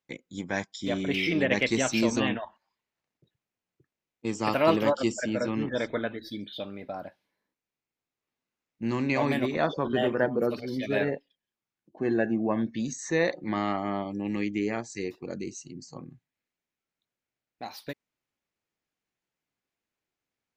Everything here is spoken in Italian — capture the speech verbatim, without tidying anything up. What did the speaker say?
e i vecchi, Che a le prescindere che vecchie piaccia o season, meno, che tra esatto, le l'altro ora vecchie dovrebbe season, raggiungere quella dei Simpson, mi pare. non ne O ho almeno idea, so che leggo, non dovrebbero so se sia vero. aggiungere quella di One Piece, ma non ho idea se è quella dei Simpson. Aspetta.